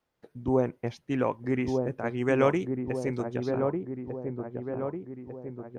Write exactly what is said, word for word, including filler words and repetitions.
duen estilo gris eta gibel hori ezin dut jasan.